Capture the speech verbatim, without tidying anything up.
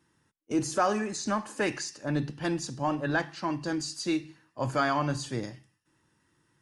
Its value is not fixed and it depends upon electron density of ionosphere.